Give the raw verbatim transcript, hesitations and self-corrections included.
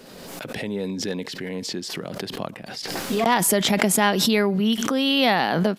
opinions and experiences throughout this podcast. Yeah, so check us out here weekly. Uh, the